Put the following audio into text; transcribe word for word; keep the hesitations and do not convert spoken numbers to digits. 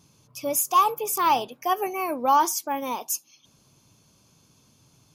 To stand beside Governor Ross Barnett.